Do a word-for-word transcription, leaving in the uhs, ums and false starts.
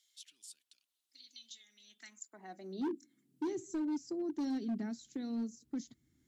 industrial sector. Good evening, Jeremy. Thanks for having me. Yes, so we saw the industrials pushed